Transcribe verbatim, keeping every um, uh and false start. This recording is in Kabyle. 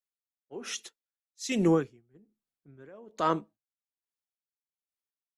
Ɣuct sin n wagimen, mraw ṭam.